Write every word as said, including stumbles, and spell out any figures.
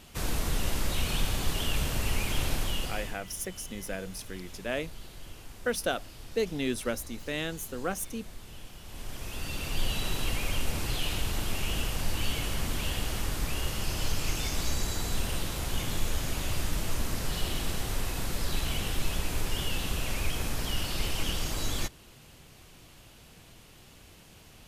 I have six news items for you today. First up, big news, Rusty fans. The Rusty